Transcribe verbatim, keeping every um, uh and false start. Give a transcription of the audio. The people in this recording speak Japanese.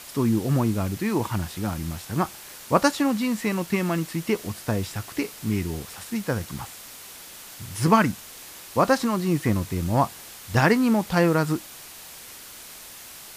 という思いがあるというお話がありましたが、私の人生のテーマについてお伝えしたくてメールをさせていただきます。ズバリ、私の人生のテーマは誰にも頼らず